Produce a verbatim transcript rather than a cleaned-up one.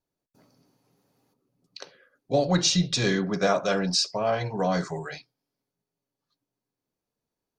What would she do without their inspiring rivalry?